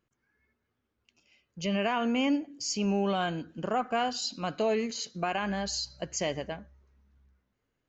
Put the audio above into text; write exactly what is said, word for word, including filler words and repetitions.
Generalment simulen roques, matolls, baranes, etcètera.